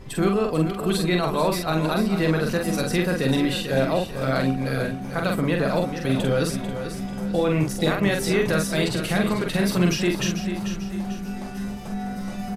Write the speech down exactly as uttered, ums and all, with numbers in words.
Ich höre und Grüße gehen auch raus an Andi, der mir das letztens erzählt hat, der nämlich äh, auch äh, ein äh, Cutter von mir, der auch Spediteur ist. Und der hat mir erzählt, dass eigentlich die Kernkompetenz von dem Spediteur